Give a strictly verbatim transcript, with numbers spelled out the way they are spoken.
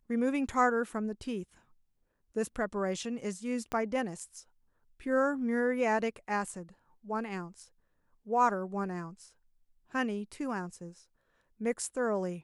Removing tartar from the teeth. This preparation is used by dentists. Pure muriatic acid, one ounce. Water, one ounce. Honey, two ounces. Mix thoroughly.